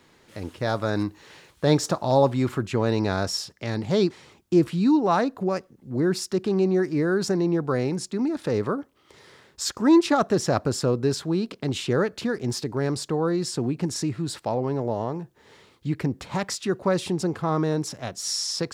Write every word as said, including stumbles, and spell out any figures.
and Kevin. Thanks to all of you for joining us. And hey, if you like what we're sticking in your ears and in your brains, do me a favor. Screenshot this episode this week and share it to your Instagram stories so we can see who's following along. You can text your questions and comments at six